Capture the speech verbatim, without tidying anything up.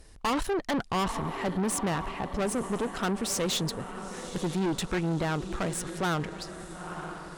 Often and often had Miss Mapp had pleasant little conversations with him, with a view to bringing down the price of flounders.